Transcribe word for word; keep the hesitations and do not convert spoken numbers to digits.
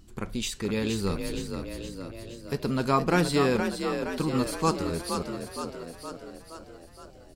практической реализации. Это многообразие трудно схватывается.